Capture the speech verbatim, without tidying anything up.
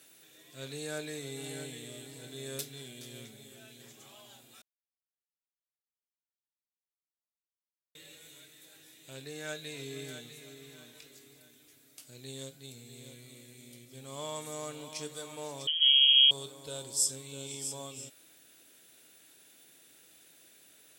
علي علي علي علي علي علي علی علی به نام آن که به ما درس ایمان